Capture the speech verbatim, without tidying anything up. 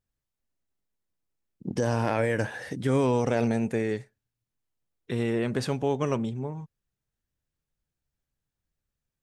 Ya, a ver, yo realmente eh, empecé un poco con lo mismo.